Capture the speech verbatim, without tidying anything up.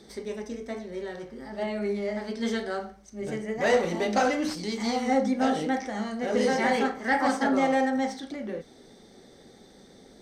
C'est bien quand il est arrivé là, avec, avec, ben oui, euh... avec le jeune homme. Mais ouais, ouais, oui, mais parlez aussi, les dîmes. Euh, dimanche allez. matin, on était à la messe toutes les deux.